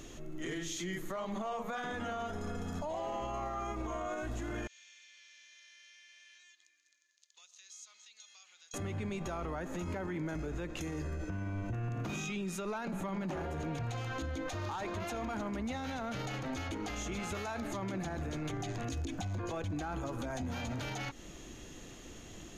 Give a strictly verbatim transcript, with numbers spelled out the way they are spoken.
Is she from Havana or Madrid? But there's something about her that's making me doubt her. I think I remember the kid. She's a lad from Manhattan. I can tell by her mañana. She's a lad from Manhattan, but not Havana.